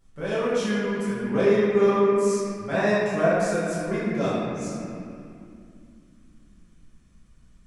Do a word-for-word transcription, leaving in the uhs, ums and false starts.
Parachutes and railroads, man traps and spring guns.